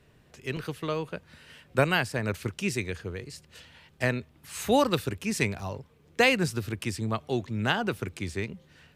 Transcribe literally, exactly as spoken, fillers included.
ingevlogen. Daarna zijn er verkiezingen geweest. En voor de verkiezing al, tijdens de verkiezing, maar ook na de verkiezing,